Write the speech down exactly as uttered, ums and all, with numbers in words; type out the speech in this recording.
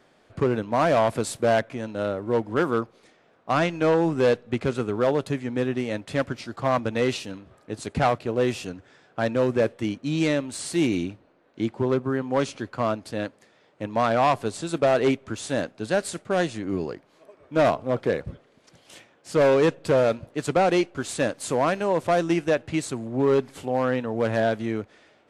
put it in my office back in uh, Rogue River. I know that because of the relative humidity and temperature combination, it's a calculation, I know that the E M C, equilibrium moisture content, in my office is about eight percent. Does that surprise you, Uli? No, okay. So it, uh, it's about eight percent. So I know if I leave that piece of wood, flooring, or what have you,